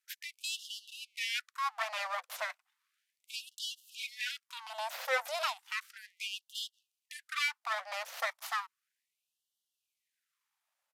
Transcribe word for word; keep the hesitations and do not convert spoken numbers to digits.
बनावट छ। तिमीले सजिलै आफ्नो नाति टुक्रा पर्न सक्छौ।